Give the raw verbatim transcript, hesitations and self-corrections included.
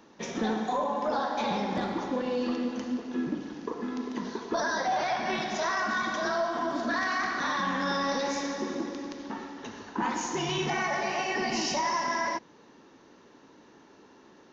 The Oprah and the Queen. But every time I close my eyes, I see that little shine.